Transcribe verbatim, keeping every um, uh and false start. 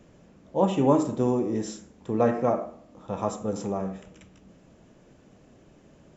All she wants to do is to light up her husband's life